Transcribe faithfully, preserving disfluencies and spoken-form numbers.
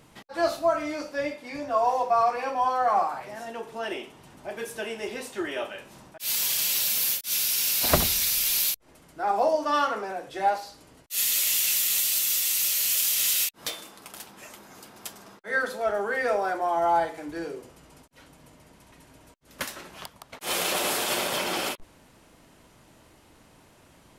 Just what do you think you know about M R I? Man, I know plenty. I've been studying the history of it. Now hold on a minute, Jess. Here's what a real M R I can do.